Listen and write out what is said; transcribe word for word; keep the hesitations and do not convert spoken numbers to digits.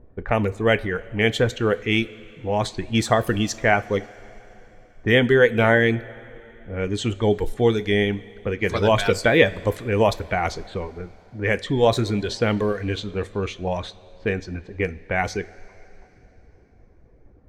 The comments right here. Manchester at eight, lost to East Hartford, East Catholic. Danbury at nine. Uh, this was goal before the game, but again, they lost, to, yeah, they lost to Bassick. So they had two losses in December, and this is their first loss since, and it's, again, Bassick.